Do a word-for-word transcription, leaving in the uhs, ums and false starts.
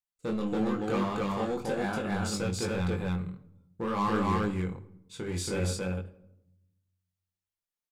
Then the Lord, Lord God, God called to Adam and said to him, Where are, Where are you? you? So he said,